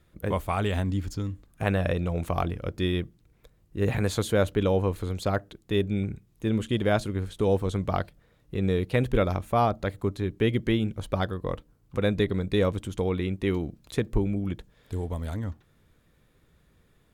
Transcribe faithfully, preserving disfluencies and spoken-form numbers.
Hvor farlig er han lige for tiden? Han er enormt farlig, og det, ja, han er så svær at spille overfor, for som sagt, det er, den, det er måske det værste, du kan stå overfor som bak. En øh, kantspiller, der har fart, der kan gå til begge ben og sparker godt. Hvordan dækker man det op, hvis du står alene? Det er jo tæt på umuligt. Det håber Aubameyang jo.